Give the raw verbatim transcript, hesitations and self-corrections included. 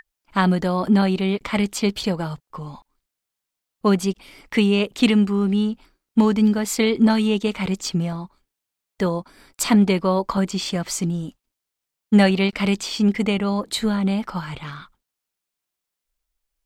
아무도 너희를 가르칠 필요가 없고 오직 그의 기름 부음이 모든 것을 너희에게 가르치며 또 참되고 거짓이 없으니 너희를 가르치신 그대로 주 안에 거하라.